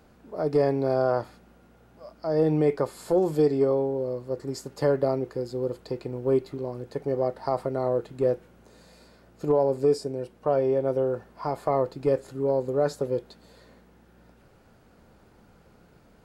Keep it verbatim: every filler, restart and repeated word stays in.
Again, uh, I didn't make a full video of at least the teardown because it would have taken way too long. It took me about half an hour to get through all of this, and there's probably another half hour to get through all the rest of it.